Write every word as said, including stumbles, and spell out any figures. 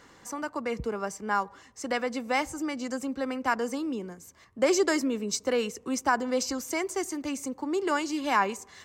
A ação da cobertura vacinal se deve a diversas medidas implementadas em Minas. Desde dois mil e vinte e três, o Estado investiu cento e sessenta e cinco milhões de reais